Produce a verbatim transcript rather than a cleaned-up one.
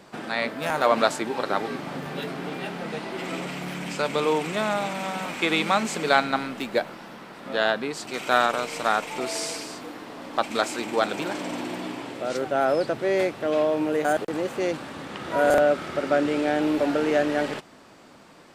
Naiknya delapan belas ribu per tabung. Sebelumnya kiriman sembilan enam tiga. Jadi sekitar seratus empat belas ribuan lebih lah. Baru tahu, tapi kalau melihat ini sih eh, perbandingan pembelian yang